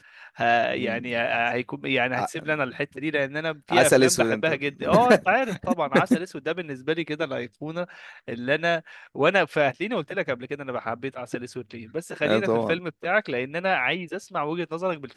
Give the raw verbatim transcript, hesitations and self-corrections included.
ها مم. يعني هيكون يعني هتسيب ع- لنا الحته دي، لان انا في عسل افلام اسود انت. بحبها جدا. اه انت عارف طبعا، عسل اسود ده بالنسبه لي كده الايقونه اللي انا، وانا فهتلاقيني قلت لك قبل كده انا حبيت عسل اسود ليه، بس اه خلينا في طبعا. الفيلم بتاعك لان انا عايز اسمع وجهه نظرك